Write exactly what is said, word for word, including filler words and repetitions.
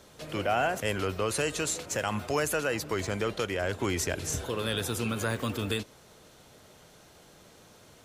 Capturadas en los dos hechos serán puestas a disposición de autoridades judiciales. Coronel, ese es un mensaje contundente.